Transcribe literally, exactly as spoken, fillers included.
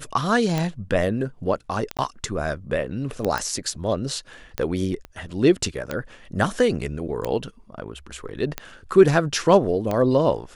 If I had been what I ought to have been for the last six months that we had lived together, nothing in the world, I was persuaded, could have troubled our love.